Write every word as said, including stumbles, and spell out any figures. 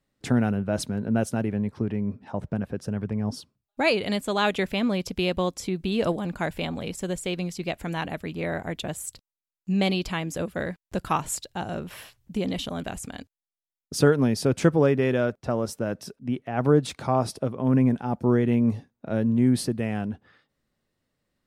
return on investment. And that's not even including health benefits and everything else. Right. And it's allowed your family to be able to be a one-car family. So the savings you get from that every year are just many times over the cost of the initial investment. Certainly. So triple A data tell us that the average cost of owning and operating a new sedan